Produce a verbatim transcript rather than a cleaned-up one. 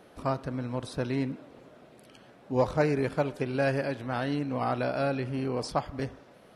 خاتم المرسلين وخير خلق الله أجمعين وعلى آله وصحبه